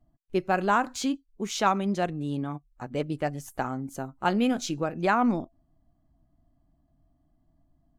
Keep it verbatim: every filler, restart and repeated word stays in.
Per parlarci usciamo in giardino, a debita distanza. Almeno ci guardiamo